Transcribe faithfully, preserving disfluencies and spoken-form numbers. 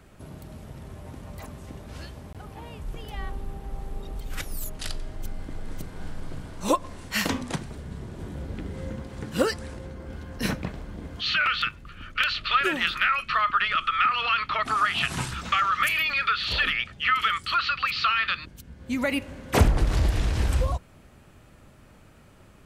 Citizen, this planet is now property of the Maliwan Corporation. By remaining in the city, you've implicitly signed a... You ready?